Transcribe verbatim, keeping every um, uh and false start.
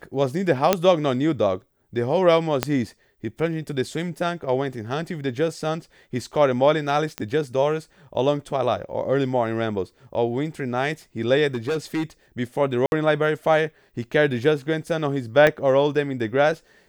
Was neither house dog nor new dog. The whole realm was his. He plunged into the swim tank or went in hunting with the just sons. He scored Molly and Alice, the just daughters, or long twilight or early morning rambles, or wintry nights. He lay at the just feet before the roaring library fire. He carried the just grandson on his back or rolled them in the grass.